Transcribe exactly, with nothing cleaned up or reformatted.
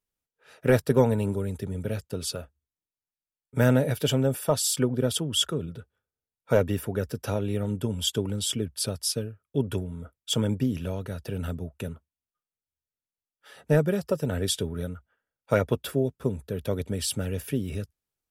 Rättegången ingår inte i min berättelse. Men eftersom den fastslog deras oskuld har jag bifogat detaljer om domstolens slutsatser och dom som en bilaga till den här boken. När jag berättat den här historien har jag på två punkter tagit mig smärre frihet